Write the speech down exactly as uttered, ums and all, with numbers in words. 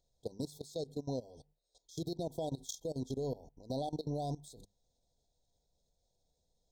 on this forsaken world, she did not find it strange at all when the landing ramps of